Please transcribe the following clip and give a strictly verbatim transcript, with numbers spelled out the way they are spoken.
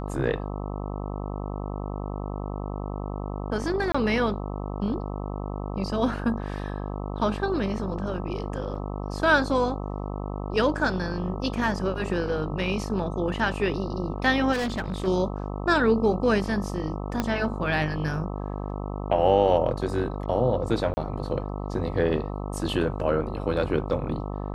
之类的。可是那个没有，嗯，你说好像没什么特别的，虽然说有可能一开始会觉得没什么活下去的意义，但又会在想说，那如果过一阵子大家又回来了呢？哦，就是哦，这想法很不错，就你可以持续的保有你活下去的动力。